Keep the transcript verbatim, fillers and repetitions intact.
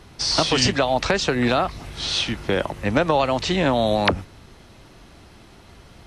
Impossible à rentrer celui-là. Super. Et même au ralenti, on...